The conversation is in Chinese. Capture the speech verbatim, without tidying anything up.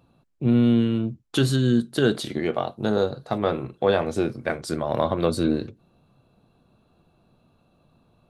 嗯，就是这几个月吧，那个他们我养的是两只猫，然后他们都是